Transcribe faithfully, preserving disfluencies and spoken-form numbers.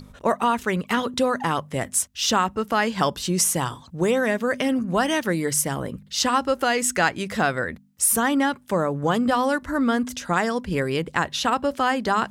or offering outdoor outfits, Shopify helps you sell. Wherever and whatever you're selling, Shopify's got you covered. Sign up for a one dollar per month trial period at shopify dot